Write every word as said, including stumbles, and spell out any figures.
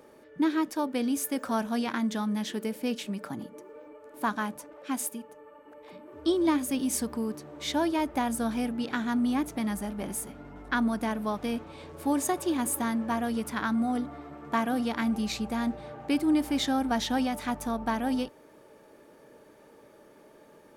نه حتی به لیست کارهای انجام نشده فکر می کنید. فقط هستید. این لحظه ای سکوت شاید در ظاهر بی اهمیت به نظر برسه، اما در واقع فرصتی هستند برای تأمل، برای اندیشیدن بدون فشار و شاید حتی برای